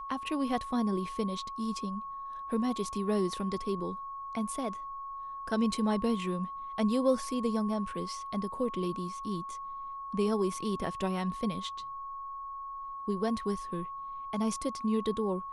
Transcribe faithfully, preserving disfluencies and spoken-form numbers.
After we had finally finished eating, Her Majesty rose from the table and said, "Come into my bedroom, and you will see the young Empress and the court ladies eat. They always eat after I am finished." We went with her, and I stood near the door